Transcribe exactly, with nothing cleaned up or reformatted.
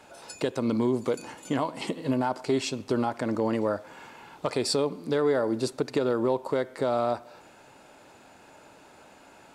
get them to move, but you know, in an application, they're not going to go anywhere. Okay, so there we are. We just put together a real quick uh,